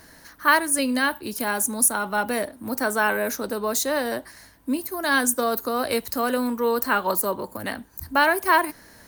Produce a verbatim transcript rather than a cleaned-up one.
هر ذینفعی که از مصوبه متضرر شده باشه میتونه از دادگاه ابطال اون رو تقاضا بکنه. برای طرح